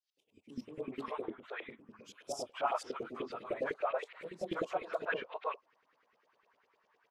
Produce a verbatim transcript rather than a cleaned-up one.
tutaj z pracy, procedur i tak dalej. I fajnie zapytać o to,